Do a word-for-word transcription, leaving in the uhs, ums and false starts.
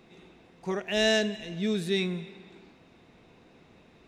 Quran using